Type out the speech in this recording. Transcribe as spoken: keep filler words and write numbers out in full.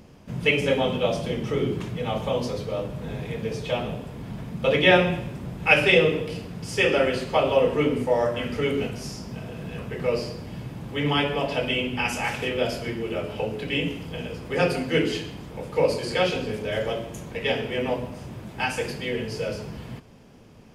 things they wanted us to improve in our phones as well uh, in this channel. But again, I think still there is quite a lot of room for improvements uh, because we might not have been as active as we would have hoped to be. Uh, we had some good, of course, discussions in there, but again, we are not as experienced as